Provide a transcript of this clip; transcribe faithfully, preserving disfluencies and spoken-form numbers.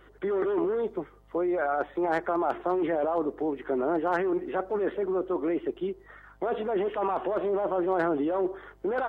piorou muito, foi assim a reclamação em geral do povo de Canaã. Já, reuni, já conversei com o doutor Gleice aqui. Antes da gente tomar posse, a gente vai fazer uma reunião. Primeira